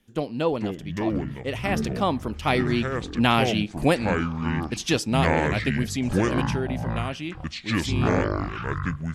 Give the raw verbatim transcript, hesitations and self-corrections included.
don't know enough to be talking. It has to come from Tyreek, Najee, Quentin. Tyreek, it's just not. Najee, I think we've seen some immaturity from Najee. It's we've just seen, not. I think we've